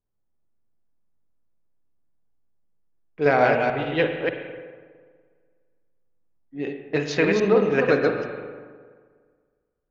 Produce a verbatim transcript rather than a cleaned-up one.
Claro, y yo- eh, el segundo directo.